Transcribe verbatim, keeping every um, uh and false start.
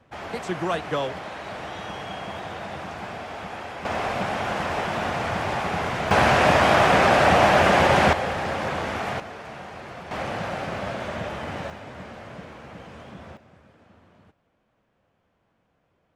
It's a great goal.